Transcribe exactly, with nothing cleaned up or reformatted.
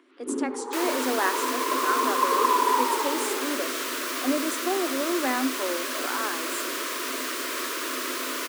Its texture is elastic but not rubbery, its taste sweetish, and it is full of little round holes or eyes.